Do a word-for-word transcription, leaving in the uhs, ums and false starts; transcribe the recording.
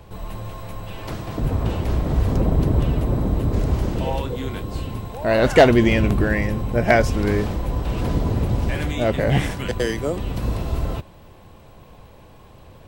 All units. Alright, that's got to be the end of green. That has to be. Enemy okay. There you go.